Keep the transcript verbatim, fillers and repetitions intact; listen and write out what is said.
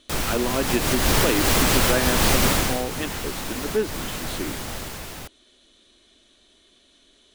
I lodge it in place because I have some small interest in the business, you see.